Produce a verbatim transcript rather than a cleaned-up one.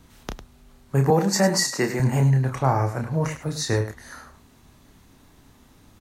Mae bod yn sensitif i anghenion y claf yn hollbwysig